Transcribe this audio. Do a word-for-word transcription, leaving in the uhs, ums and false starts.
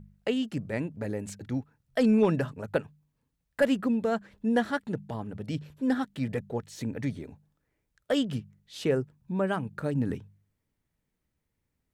ꯑꯩꯒꯤ bank balance ꯑꯗꯨ ꯑꯩꯉꯣꯟꯗ ꯍꯪꯂꯛꯀꯅꯨ꯫ ꯀꯔꯤꯒꯨꯝꯕ ꯅꯍꯥꯛꯅ ꯄꯥꯝꯂꯕꯗꯤ ꯅꯍꯥꯛꯀꯤ ꯔꯦꯀꯣꯔꯗꯁꯤꯡ ꯑꯗꯨ ꯌꯦꯡꯉꯨ꯫ ꯑꯩꯒꯤ ꯁꯦꯜ ꯃꯔꯥꯡ ꯀꯥꯏꯅ ꯂꯩ꯫